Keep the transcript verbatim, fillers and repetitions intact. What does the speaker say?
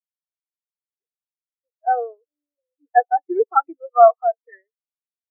Oh, I thought you were talking about Hunter.